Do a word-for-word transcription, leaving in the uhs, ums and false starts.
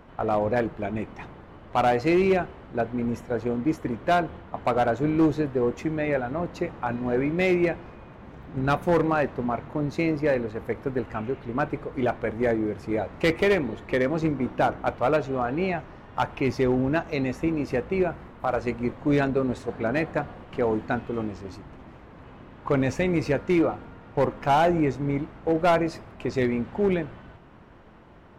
a la hora del planeta. Para ese día, la administración distrital apagará sus luces de ocho y media de la noche a nueve y media, una forma de tomar conciencia de los efectos del cambio climático y la pérdida de biodiversidad. ¿Qué queremos? Queremos invitar a toda la ciudadanía a que se una en esta iniciativa para seguir cuidando nuestro planeta que hoy tanto lo necesita. Con esta iniciativa, por cada diez mil hogares que se vinculen,